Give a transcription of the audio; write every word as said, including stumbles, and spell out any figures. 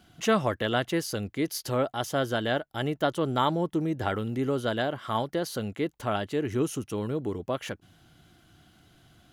तुमच्या हॉटेलाचें संकेतथळ आसा जाल्यार आनी ताचो नामो तुमी धाडून दिलो जाल्यार हांव त्या संकेतथळाचेर ह्यो सुचोवण्यो बरोवपाक शकतां.